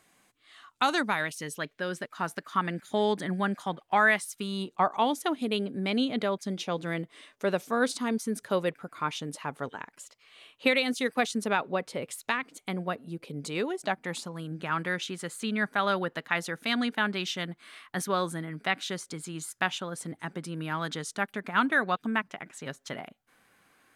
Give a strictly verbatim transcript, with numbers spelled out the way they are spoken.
Other viruses, like those that cause the common cold and one called R S V, are also hitting many adults and children for the first time since COVID precautions have relaxed. Here to answer your questions about what to expect and what you can do is Doctor Celine Gounder. She's a senior fellow with the Kaiser Family Foundation, as well as an infectious disease specialist and epidemiologist. Doctor Gounder, welcome back to Axios Today.